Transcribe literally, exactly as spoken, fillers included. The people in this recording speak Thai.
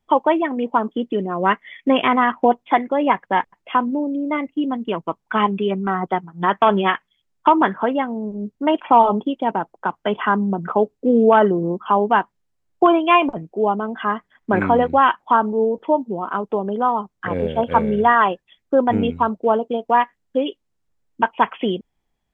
เขาก็ยังมีความคิดอยู่นะว่าในอนาคตฉันก็อยากจะทำนู่นนี่นั่นที่มันเกี่ยวกับการเรียนมาแต่เหมือนนะตอนเนี้ยเขาเหมือนเขายังไม่พร้อมที่จะแบบกลับไปทำเหมือนเขากลัวหรือเขาแบบพูดง่ายๆเหมือนกลัวมั้งคะเหมืออืมนเขาเรียกว่าความรู้ท่วมหัวเอาตัวไม่รอดเออาจจะอใช้เออคำนี้ได้คือมันอืมมีความกลัวเล็กๆว่าเฮ้ยบักศักดิ์ศรี